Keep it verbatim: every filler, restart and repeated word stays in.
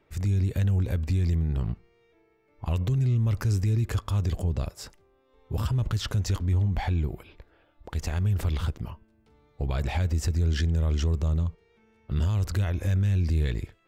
في ديالي انا والاب ديالي منهم. عرضوني للمركز ديالي كقاضي القضاة، واخا ما بقيتش كنثيق بهم بحال الاول. بقيت عامين في الخدمه، وبعد الحادثه ديال الجنرال جوردانا انهارت كاع الامال ديالي